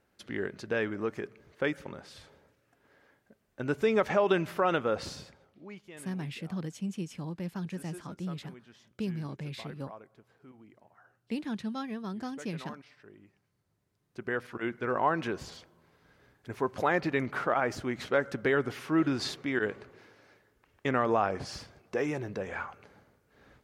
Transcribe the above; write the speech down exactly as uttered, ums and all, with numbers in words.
Spirit. Today we look at faithfulness. And the thing I've held in front of us, week in, 塞满石头的氢气球被放置在草地上，并没有被使用。林场城邦人王刚介绍 to bear fruit that are oranges. And if we're planted in Christ, we expect to bear the fruit of the Spirit in our lives, day in and day out.